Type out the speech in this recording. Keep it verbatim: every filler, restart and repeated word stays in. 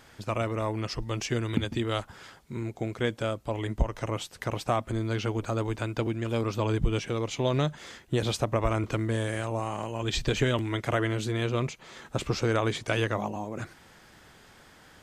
de rebre una subvenció nominativa concreta per l'import que, rest, que restava pendent d'executar de vuitanta-vuit mil euros de la Diputació de Barcelona. Ja s'està preparant també la, la licitació i al moment que rebin els diners doncs, es procedirà a licitar i acabar l'obra.